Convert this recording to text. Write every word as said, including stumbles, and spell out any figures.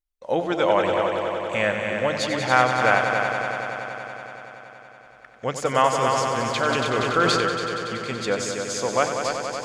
over the audio, and once you have that, once the mouse has been turned into a cursor, you can just select